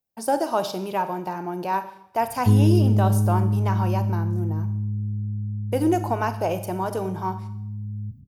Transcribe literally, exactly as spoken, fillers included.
فرزاد هاشمی روان درمانگر در تهیه این داستان بی نهایت ممنونم. بدون کمک و اعتماد اونها